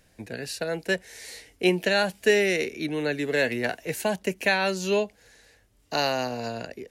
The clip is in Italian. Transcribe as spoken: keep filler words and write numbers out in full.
interessante. Entrate in una libreria e fate caso a,